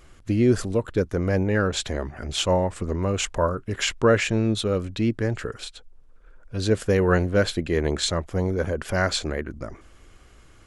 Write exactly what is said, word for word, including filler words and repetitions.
The youth looked at the men nearest him and saw, for the most part, expressions of deep interest, as if they were investigating something that had fascinated them.